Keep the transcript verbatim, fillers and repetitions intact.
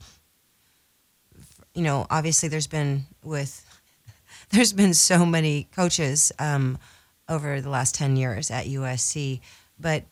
you know, obviously there's been with, there's been so many coaches um, over the last ten years at U S C, but